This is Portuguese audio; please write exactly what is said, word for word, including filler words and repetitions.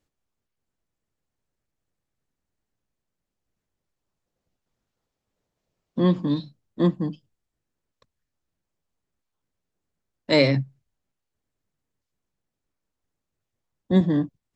Uhum, uhum. É. Uhum.